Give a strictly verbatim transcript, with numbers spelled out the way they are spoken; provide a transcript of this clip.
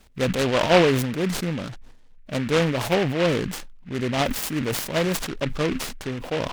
yet they were always in good humor, and during the whole voyage we did not see the slightest approach to a quarrel.